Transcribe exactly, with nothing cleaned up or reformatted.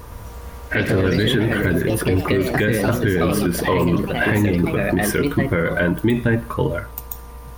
Her television credits include guest appearances on "Hanging with Mister Cooper" and "Midnight Caller".